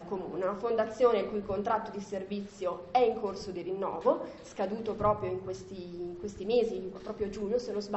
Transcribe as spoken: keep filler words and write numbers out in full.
comune, una fondazione il cui contratto di servizio è in corso di rinnovo, scaduto proprio in questi, in questi mesi, proprio a giugno se non sbaglio,